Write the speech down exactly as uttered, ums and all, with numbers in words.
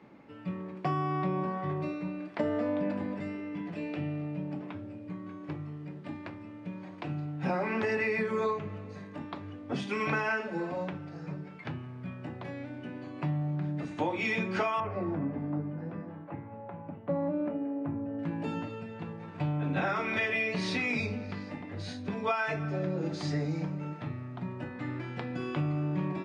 How many roads must a man walk down before you call him a man? And how many seas must the white dove sing